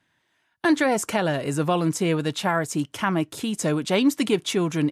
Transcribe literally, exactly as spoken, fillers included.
Andreas Keller is a volunteer with the charity Kama Keto, which aims to give children